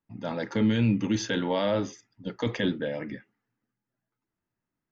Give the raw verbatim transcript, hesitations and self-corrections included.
dans la commune bruxelloise de Koekelberg.